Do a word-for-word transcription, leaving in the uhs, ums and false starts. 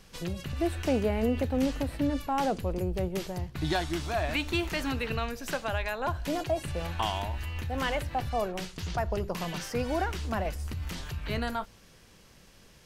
Δεν σου πηγαίνει και το μήκος είναι πάρα πολύ για γιουβέ. Για γιουβέ. Βίκυ, πες μου τη γνώμη σου, σε παρακαλώ. Είναι απέσιο. Oh. Δεν μ' αρέσει καθόλου. Πάει πολύ το χρώμα σίγουρα, μ' αρέσει. Είναι ένα